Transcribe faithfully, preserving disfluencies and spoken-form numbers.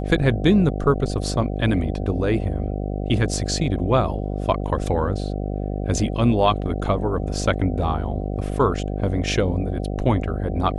If it had been the purpose of some enemy to delay him, he had succeeded well, thought Carthoris, as he unlocked the cover of the second dial, the first having shown that its pointer had not